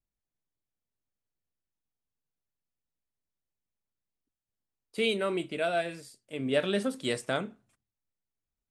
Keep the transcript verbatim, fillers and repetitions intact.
Sí, no, mi tirada es enviarle esos que ya están.